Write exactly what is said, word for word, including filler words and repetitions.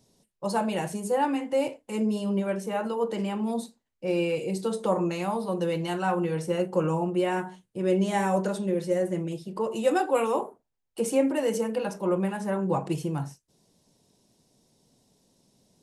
O sea, mira, sinceramente, en mi universidad luego teníamos eh, estos torneos donde venía la Universidad de Colombia y venía otras universidades de México. Y yo me acuerdo que siempre decían que las colombianas eran guapísimas.